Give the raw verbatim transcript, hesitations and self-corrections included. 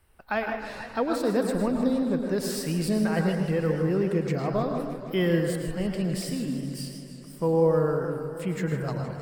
I I will say that's one thing that this season I think did a really good job of is planting seeds for future development.